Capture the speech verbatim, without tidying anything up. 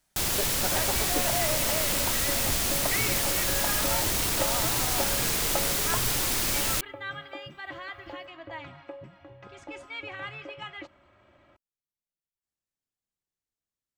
किस किसने बिहारी जी का दर्शन